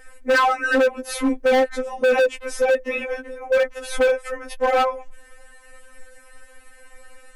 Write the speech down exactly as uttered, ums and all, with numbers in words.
Now and then it would swoop back to the ledge beside David and wipe the sweat from his brow.